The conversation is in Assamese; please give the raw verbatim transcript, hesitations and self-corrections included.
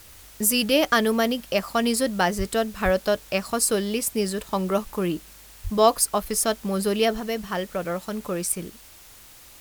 জিদে আনুমানিক এশ নিযুত বাজেটত ভাৰতত এশ চল্লিছ নিযুত সংগ্ৰহ কৰি বক্স অফিচত মজলীয়াভাৱে ভাল প্ৰদৰ্শন কৰিছিল।